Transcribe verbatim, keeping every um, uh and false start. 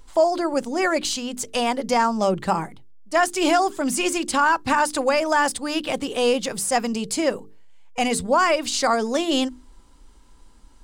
folder with lyric sheets, and a download card. Dusty Hill from Z Z Top passed away last week at the age of seventy-two, and his wife, Charlene,